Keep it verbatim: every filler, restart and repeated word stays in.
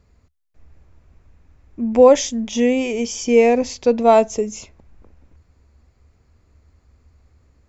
бош джи си эр сто двадцать